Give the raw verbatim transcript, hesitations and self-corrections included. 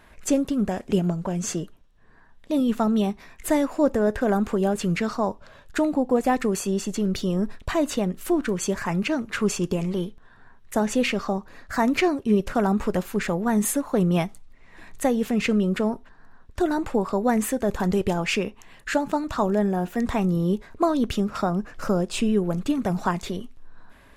坚定的联盟关系。另一方面，在获得特朗普邀请之后，中国国家主席习近平派遣副主席韩正出席典礼。早些时候，韩正与特朗普的副手万斯会面。在一份声明中，特朗普和万斯的团队表示，双方讨论了芬太尼、贸易平衡和区域稳定等话题。